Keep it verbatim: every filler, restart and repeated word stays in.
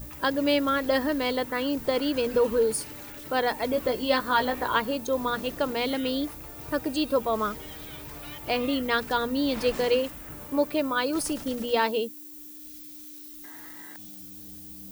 अॻु में मां ॾह मैल ताईं तरी वेंदो हुयुसि, पर अॼु त इहा हालत आहे जो मां हिक मैल में ई थकिजी थो पवां। अहिड़ी नाकामीअ जे करे मूंखे मायूसी थींदी आहे।